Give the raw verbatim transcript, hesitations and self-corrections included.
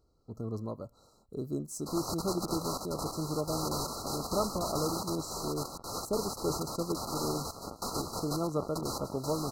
o tę rozmowę. Więc tu nie chodzi tylko właśnie o to cenzurowanie Trumpa, ale również serwis społecznościowy, który, który miał zapewniać taką wolność